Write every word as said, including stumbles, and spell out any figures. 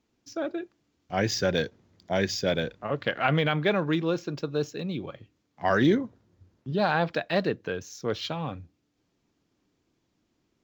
Said it? I said it. I said it. Okay. I mean, I'm going to re-listen to this anyway. Are you? Yeah, I have to edit this with Sean.